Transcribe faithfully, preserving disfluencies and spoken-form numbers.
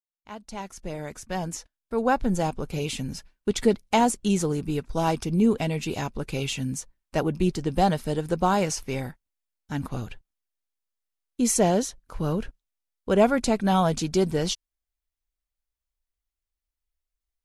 Add taxpayer expense for weapons applications, which could as easily be applied to new energy applications that would be to the benefit of the biosphere." Unquote. He says, quote, "Whatever technology did this